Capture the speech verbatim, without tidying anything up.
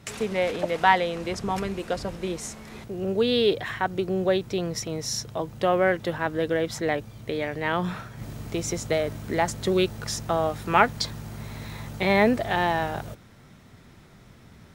In the, in the valley in this moment because of this. We have been waiting since October to have the grapes like they are now. This is the last two weeks of March, and uh,